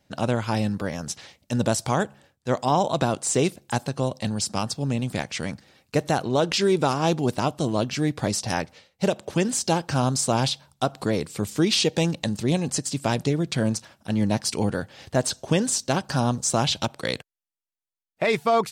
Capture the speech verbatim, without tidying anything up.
and other high-end brands. And the best part? They're all about safe, ethical, and responsible manufacturing. Get that luxury vibe without the luxury price tag. Hit up quince.com slash upgrade for free shipping and three sixty-five day returns on your next order. That's quince.com slash upgrade. Hey, folks,